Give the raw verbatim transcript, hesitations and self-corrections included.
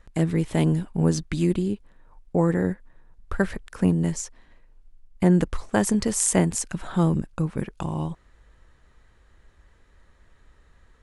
Everything was beauty, order, perfect cleanness, and the pleasantest sense of home over it all.